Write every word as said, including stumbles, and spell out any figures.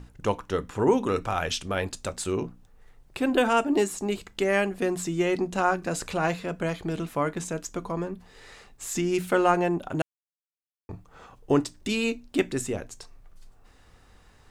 Doktor Prugelpeist meint dazu: Kinder haben es nicht gern, wenn sie jeden Tag das gleiche Brechmittel vorgesetzt bekommen. Sie verlangen nach. Und die gibt es jetzt.